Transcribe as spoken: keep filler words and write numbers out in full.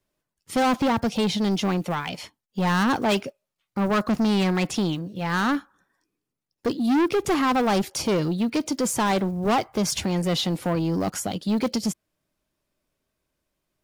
fill out the application and join Thrive. Yeah. Like, or work with me or my team. Yeah. But you get to have a life too. You get to decide what this transition for you looks like. You get to decide